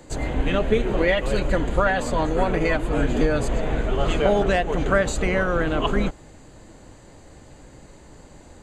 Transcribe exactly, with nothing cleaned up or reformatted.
You know, Pete, we actually compress on one half of the disc, hold that compressed air in a pre